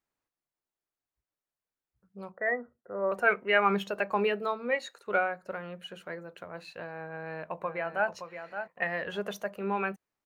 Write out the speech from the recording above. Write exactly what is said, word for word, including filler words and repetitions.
No okej, to to ja mam jeszcze taką jedną myśl, która która mi przyszła, jak zaczęłaś, e, opowiadać, opowiadać, e, że też taki moment